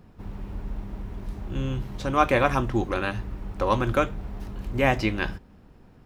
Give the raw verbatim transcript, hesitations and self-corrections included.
อืมฉันว่าแกก็ทำถูกแล้วนะแต่ว่ามันก็แย่จริงอะ